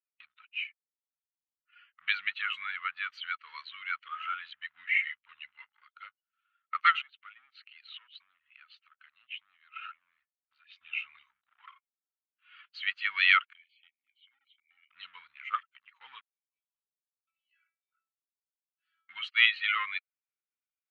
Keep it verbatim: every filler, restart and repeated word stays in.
Иточи. В безмятежной воде цвета лазури отражались бегущие по небу облака, а также исполинские сосны и остроконечные вершины заснеженных гор. Светило яркое осеннее солнце, но не было ни жарко, ни холодно. Густые зеленые